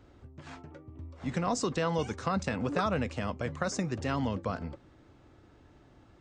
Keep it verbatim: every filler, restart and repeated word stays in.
You can also download the content without an account by pressing the download button.